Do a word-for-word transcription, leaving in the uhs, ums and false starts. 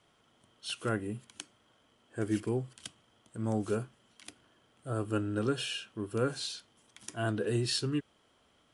Scraggy, Heavy Ball, Emolga, uh, Vanillish, Reverse, and a Semi.